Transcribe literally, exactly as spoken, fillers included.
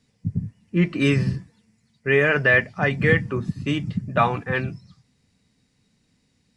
It is rare that I get to sit down and